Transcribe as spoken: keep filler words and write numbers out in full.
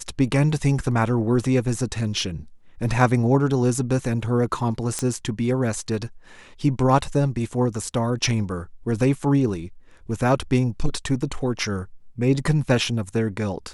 began to think the matter worthy of his attention, and having ordered Elizabeth and her accomplices to be arrested, he brought them before the Star Chamber, where they freely, without being put to the torture, made confession of their guilt.